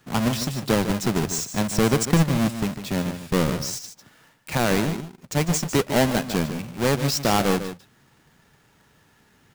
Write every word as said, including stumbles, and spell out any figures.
I'm interested to delve into this, and so let's go to the You Think journey first. Carrie, take us a bit on that journey. Where have you started?